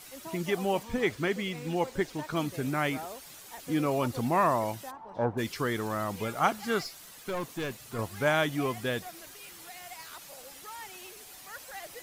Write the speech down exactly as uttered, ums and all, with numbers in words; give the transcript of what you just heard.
can get more picks. Maybe more picks will come tonight, you know, and tomorrow as they trade around. But I just felt that the value of that